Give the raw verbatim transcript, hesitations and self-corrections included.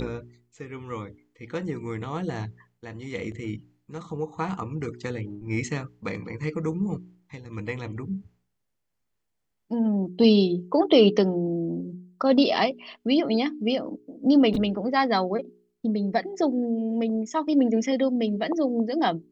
ờ, serum rồi, thì có nhiều người nói là làm như vậy thì nó không có khóa ẩm được cho làn, nghĩ sao? Bạn bạn thấy có đúng không? Hay là mình đang làm đúng? Ừ, tùy cũng tùy từng cơ địa ấy. Ví dụ nhé, ví dụ như mình mình cũng da dầu ấy, thì mình vẫn dùng, mình sau khi mình dùng serum mình vẫn dùng dưỡng ẩm